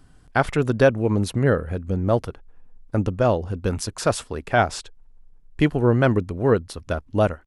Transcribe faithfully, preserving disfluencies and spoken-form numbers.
after the dead woman's mirror had been melted and the bell had been successfully cast. People remembered the words of that letter.